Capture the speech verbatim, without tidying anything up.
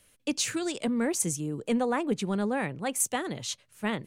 It truly immerses you in the language you want to learn, like Spanish, French,